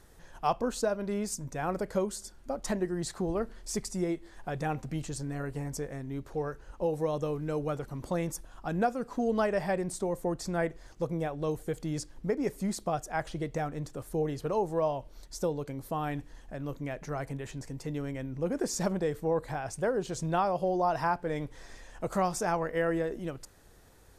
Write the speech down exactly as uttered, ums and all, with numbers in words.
Upper seventies down at the coast, about ten degrees cooler, sixty-eight uh, down at the beaches in Narragansett and Newport. Overall, though, no weather complaints. Another cool night ahead in store for tonight, looking at low fifties. Maybe a few spots actually get down into the forties, but overall, still looking fine and looking at dry conditions continuing. And look at the seven-day forecast. There is just not a whole lot happening across our area. You know,